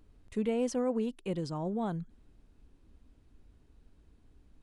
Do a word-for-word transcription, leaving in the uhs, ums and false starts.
Two days or a week, it is all one.